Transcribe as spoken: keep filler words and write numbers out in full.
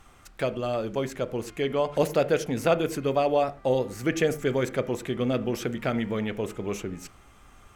dla Wojska Polskiego ostatecznie zadecydowała o zwycięstwie Wojska Polskiego nad bolszewikami w wojnie polsko-bolszewickiej.